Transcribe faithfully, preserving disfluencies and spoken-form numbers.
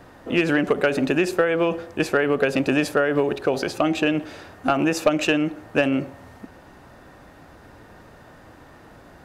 User input goes into this variable, this variable goes into this variable, which calls this function. Um, this function then